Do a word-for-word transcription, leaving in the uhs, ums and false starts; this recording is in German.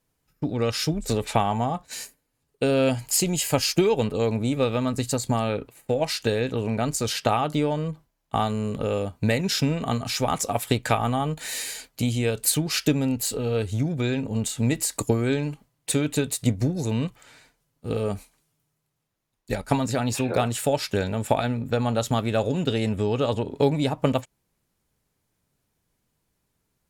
oder Shoot the Farmer äh, ziemlich verstörend irgendwie, weil wenn man sich das mal vorstellt, also ein ganzes Stadion an äh, Menschen, an Schwarzafrikanern, die hier zustimmend äh, jubeln und mitgrölen, tötet die Buren. Äh, ja, kann man sich eigentlich so ja. gar nicht vorstellen. Ne? Vor allem, wenn man das mal wieder rumdrehen würde. Also irgendwie hat man da